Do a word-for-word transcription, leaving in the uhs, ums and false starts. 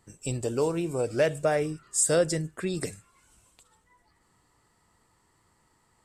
in the lorry were led by Sergeant Cregan.